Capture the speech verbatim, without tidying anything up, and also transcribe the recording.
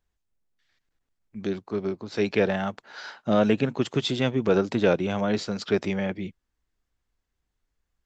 बिल्कुल बिल्कुल सही कह रहे हैं आप। अ, लेकिन कुछ कुछ चीजें अभी बदलती जा रही है हमारी संस्कृति में अभी।